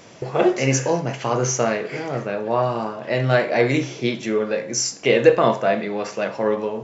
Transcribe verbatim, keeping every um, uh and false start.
and it's all my father's side then I was like !wah! and like I really hate Jurong like it's okay at that point of time it was like horrible